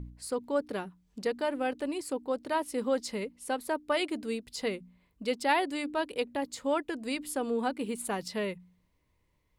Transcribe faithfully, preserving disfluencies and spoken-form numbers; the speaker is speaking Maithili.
सोकोत्रा, जकर वर्तनी सोकोत्रा सेहो छै, सबसँ पैघ द्वीप छै, जे चारि द्वीपक एकटा छोट द्वीप समूहक हिस्सा छै।